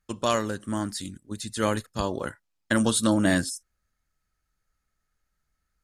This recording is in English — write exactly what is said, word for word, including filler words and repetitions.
double-barreled mounting with hydraulic power, and was known as